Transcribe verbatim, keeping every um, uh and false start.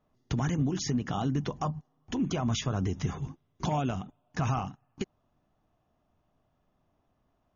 तुम्हारे मुल्क से निकाल दे तो अब तुम क्या मशवरा देते हो? कौला, कहा,